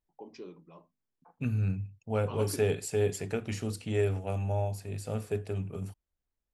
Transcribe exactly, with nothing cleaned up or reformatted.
comme tu es blanc. Mhm. Ouais, ouais, Alors que, c'est, c'est, c'est quelque chose qui est vraiment, c'est, c'est un fait,